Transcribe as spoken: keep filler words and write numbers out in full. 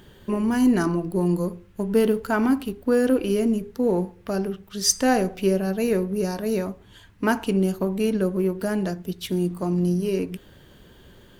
Yamo ma i nam Ogongo obedo ka ma kikwero iye ni po pa Lukristayo pyera aryo wiye aryo ma kinekogi i lobo Uganda pi cung i kom niyeg.